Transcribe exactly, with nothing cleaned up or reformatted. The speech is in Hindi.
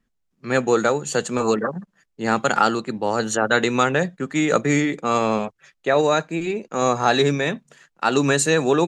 मैं बोल रहा हूँ, सच में बोल रहा हूँ। यहाँ पर आलू की बहुत ज्यादा डिमांड है, क्योंकि अभी अ, क्या हुआ कि अ, हाल ही में आलू में से वो लोग